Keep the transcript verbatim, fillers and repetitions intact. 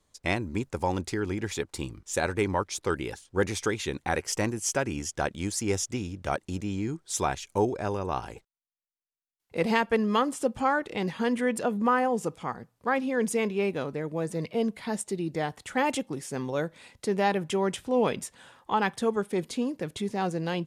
and meet the volunteer leadership team Saturday, March thirtieth. Registration at extendedstudies.ucsd.edu slash OLLI. It happened months apart and hundreds of miles apart. Right here in San Diego, there was an in-custody death tragically similar to that of George Floyd's. On October fifteenth of two thousand nineteen,